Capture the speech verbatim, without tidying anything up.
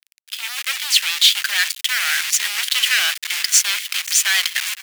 came within his reach, he grasped her arms and lifted her up into safety beside him.